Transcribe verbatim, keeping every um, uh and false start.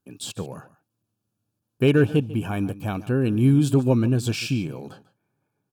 in store. Vader hid behind the counter and used a woman as a shield.